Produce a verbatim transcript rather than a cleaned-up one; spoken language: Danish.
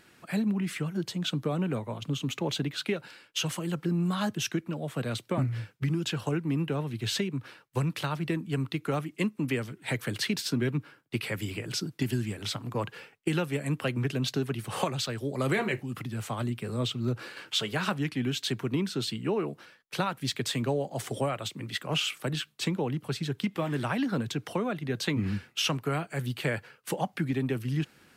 og alle mulige fjollede ting som børnelokker og sådan noget, som stort set ikke sker, så er forældre blevet meget beskyttende over for deres børn. Mm. Vi er nødt til at holde dem indendør, hvor vi kan se dem. Hvordan klarer vi den? Jamen, det gør vi enten ved at have kvalitetstid med dem. Det kan vi ikke altid. Det ved vi alle sammen godt. Eller ved at anbringe dem et eller andet sted, hvor de forholder sig i ro, eller være med at gå ud på de der farlige gader og så videre. Så jeg har virkelig lyst til på den ene side at sige, jo jo, klart vi skal tænke over at forrøre os, men vi skal også faktisk tænke over lige præcis at give børnene lejlighederne til at prøve alle de der ting, mm. som gør, at vi kan få opbygget den der vilje.